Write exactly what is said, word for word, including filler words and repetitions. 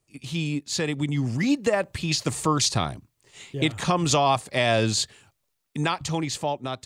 he said when you read that piece the first time, yeah. it comes off as not Tony's fault, not